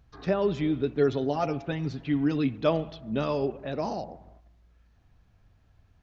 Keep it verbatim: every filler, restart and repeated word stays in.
tells you that there's a lot of things that you really don't know at all.